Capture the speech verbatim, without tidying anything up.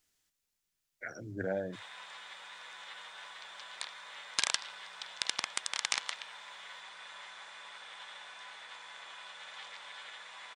Eh, direi.